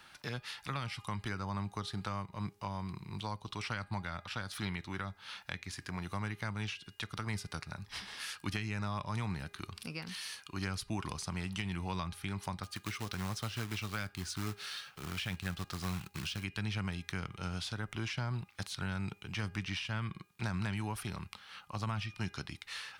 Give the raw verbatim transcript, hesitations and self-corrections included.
Erre nagyon sokan példa van, amikor szinte a, a, az alkotó saját magá, a saját filmét újra elkészíti mondjuk Amerikában, és gyakorlatilag nézhetetlen. Ugye ilyen a, a Nyom nélkül. Igen. Ugye a Spurlos, ami egy gyönyörű holland film, fantasztikus volt a nyolcvanas években, és az elkészül, senki nem tudott azon segíteni, semmelyik szereplő sem, egyszerűen Jeff Bridges sem, nem, nem jó a film. Az a másik működik.